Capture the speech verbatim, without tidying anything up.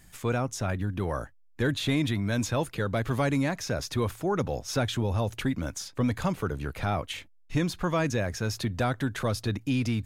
foot outside your door. They're changing men's healthcare by providing access to affordable sexual health treatments from the comfort of your couch. Hims provides access to doctor-trusted E D